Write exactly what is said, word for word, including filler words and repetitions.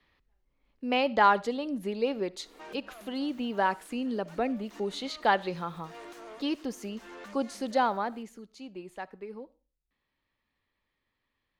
ਮੈਂ ਦਾਰਜੀਲਿੰਗ ਜ਼ਿਲ੍ਹੇ ਵਿੱਚ ਇੱਕ ਫ੍ਰੀ ਦੀ ਵੈਕਸੀਨ ਲੱਭਣ ਦੀ ਕੋਸ਼ਿਸ਼ ਕਰ ਰਿਹਾ ਹਾਂ, ਕੀ ਤੁਸੀਂ ਕੁੱਝ ਸੁਝਾਵਾਂ ਦੀ ਸੂਚੀ ਦੇ ਸਕਦੇ ਹੋ?